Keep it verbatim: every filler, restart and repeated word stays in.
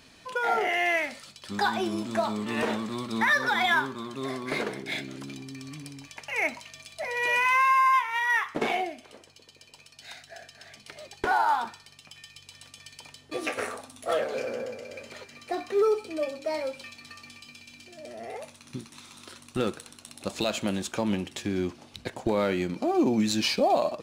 Kok igo? Aku ya. Oh. The blood noodles. Look, the Flashman is coming to aquarium. Oh, he's a shark.